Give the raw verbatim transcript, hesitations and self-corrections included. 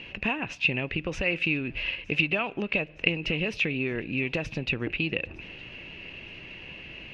the past. You know, people say if you if you don't look at into history, you're you're destined to repeat it.